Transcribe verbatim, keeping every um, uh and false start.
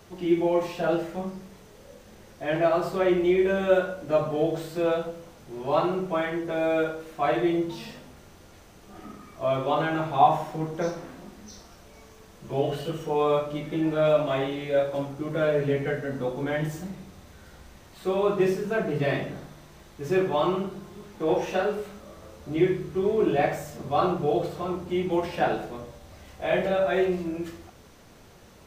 keyboard shelf, and also I need uh, the box uh, one point five inch or one and a half foot box for keeping uh, my uh, computer related documents. So this is the design. This is one top shelf, need two legs, one box on keyboard shelf, and uh, I